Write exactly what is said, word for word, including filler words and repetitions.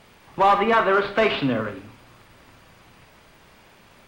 while the other are stationary.